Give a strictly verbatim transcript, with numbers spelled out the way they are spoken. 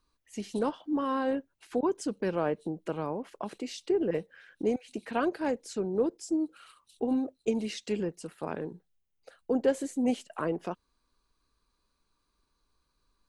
sich nochmal vorzubereiten drauf, auf die Stille, nämlich die Krankheit zu nutzen, um in die Stille zu fallen. Und das ist nicht einfach.